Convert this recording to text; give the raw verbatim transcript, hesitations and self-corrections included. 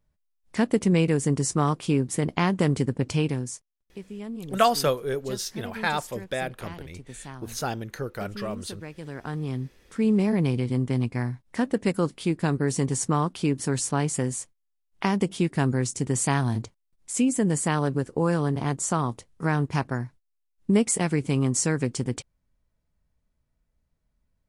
Cut the tomatoes into small cubes and add them to the potatoes. If the onion and also, sweet, it was, you know, half of Bad Company with Simon Kirke on if drums. Use a regular onion, pre-marinated in vinegar. Cut the pickled cucumbers into small cubes or slices. Add the cucumbers to the salad. Season the salad with oil and add salt, ground pepper. Mix everything and serve it to the table.